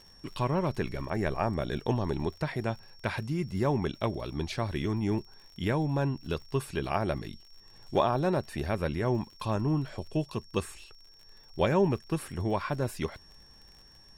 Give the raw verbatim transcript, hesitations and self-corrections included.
قررت الجمعية العامة للأمم المتحدة تحديد يوم الأول من شهر يونيو يوماً للطفل العالمي، وأعلنت في هذا اليوم قانون حقوق الطفل. ويوم الطفل هو حدث يحتفل